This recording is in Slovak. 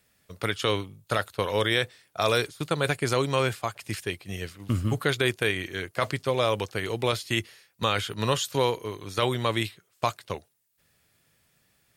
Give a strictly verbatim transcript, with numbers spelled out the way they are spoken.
prečo traktor orie, ale sú tam aj také zaujímavé fakty v tej knihe. Mm-hmm. U každej tej kapitole alebo tej oblasti máš množstvo zaujímavých faktov.